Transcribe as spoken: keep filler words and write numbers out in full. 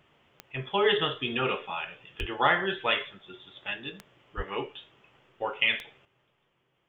Employers must be notified if a driver's license is suspended, revoked, or canceled.